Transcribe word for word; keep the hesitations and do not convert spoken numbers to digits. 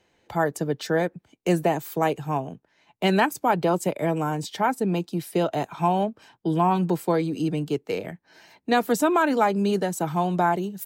parts of a trip is that flight home. And that's why Delta Airlines tries to make you feel at home long before you even get there. Now, for somebody like me that's a homebody,